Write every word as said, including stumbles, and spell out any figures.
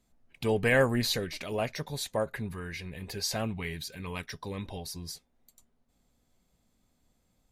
Dolbear researched electrical spark conversion into sound waves and electrical impulses.